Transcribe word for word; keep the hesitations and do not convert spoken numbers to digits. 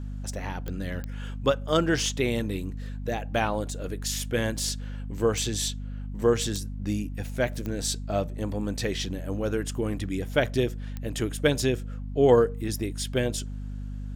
has to happen there. But understanding that balance of expense versus versus the effectiveness of implementation, and whether it's going to be effective and too expensive, or is the expense